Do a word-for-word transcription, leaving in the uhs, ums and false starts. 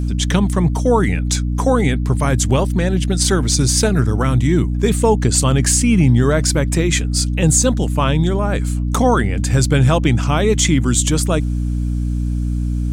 come from Corient. Corient provides wealth management services centered around you. They focus on exceeding your expectations and simplifying your life. Corient has been helping high achievers just like